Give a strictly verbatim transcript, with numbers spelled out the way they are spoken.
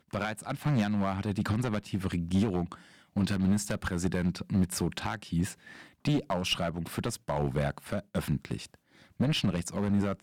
Bereits Anfang Januar hatte die konservative Regierung unter Ministerpräsident Mitsotakis die Ausschreibung für das Bauwerk veröffentlicht. Menschenrechtsorganisation